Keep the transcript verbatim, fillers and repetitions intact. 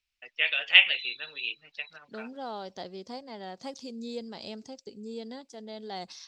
Chắc ở thác này thì nó nguy hiểm hay chắc nó không có? Đúng rồi, tại vì thác này là thác thiên nhiên mà em, thác tự nhiên á, cho nên là